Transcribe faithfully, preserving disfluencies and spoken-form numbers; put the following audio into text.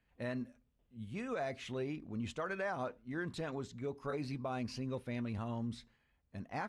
And you actually, when you started out, your intent was to go crazy buying single-family homes. And after